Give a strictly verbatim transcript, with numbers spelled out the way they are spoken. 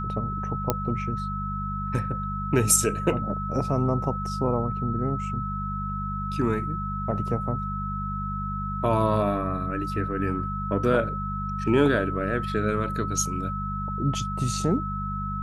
Sen çok tatlı bir şeysin. Neyse. E, senden tatlısı var ama kim biliyor musun? Kim Ege? Ali Kefal. Aa, Ali Kefal'im. O da düşünüyor galiba ya, bir şeyler var kafasında. Ciddisin?